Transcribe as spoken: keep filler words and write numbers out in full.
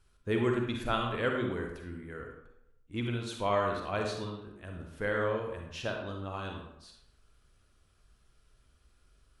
They were to be found everywhere through Europe, even as far as Iceland and the Faroe and Shetland Islands.